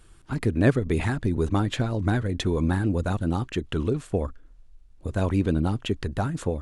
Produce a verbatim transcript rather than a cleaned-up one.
I could never be happy with my child married to a man without an object to live for, without even an object to die for.